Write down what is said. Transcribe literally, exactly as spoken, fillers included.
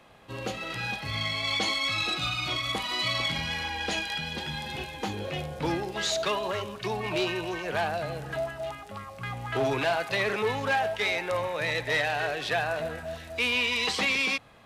Busco en tu mirar una ternura que no he de hallar, y si